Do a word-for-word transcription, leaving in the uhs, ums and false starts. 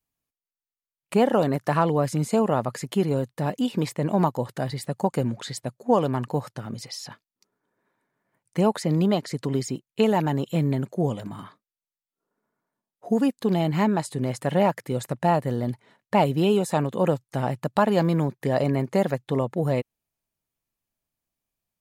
Kerroin, että haluaisin seuraavaksi kirjoittaa ihmisten omakohtaisista kokemuksista kuoleman kohtaamisessa. Teoksen nimeksi tulisi Elämäni ennen kuolemaa. Huvittuneen hämmästyneestä reaktiosta päätellen Päivi ei osannut odottaa, että paria minuuttia ennen tervetulopuheita